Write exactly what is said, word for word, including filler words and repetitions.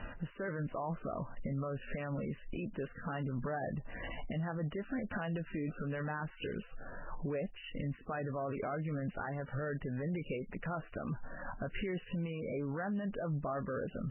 The servants also, in most families, eat this kind of bread, and have a different kind of food from their masters, which, in spite of all the arguments I have heard to vindicate the custom, appears to me a remnant of barbarism.